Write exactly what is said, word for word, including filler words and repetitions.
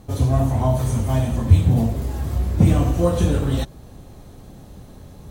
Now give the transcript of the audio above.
to run for office and fighting for people, the unfortunate reality